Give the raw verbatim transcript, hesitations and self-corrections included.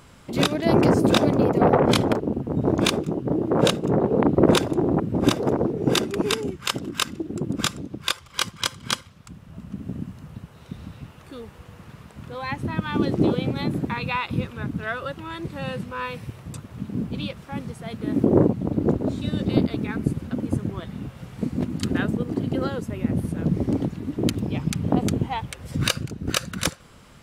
Julian gets to a needle. Cool. The last time I was doing this, I got hit in the throat with one because my idiot friend decided to shoot it against a piece of wood. That was a little too close, I guess. So, yeah, that's what happened.